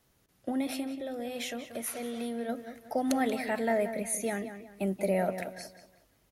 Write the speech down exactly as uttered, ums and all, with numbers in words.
Un ejemplo de ello es el libro "Cómo alejar la depresión", entre otros.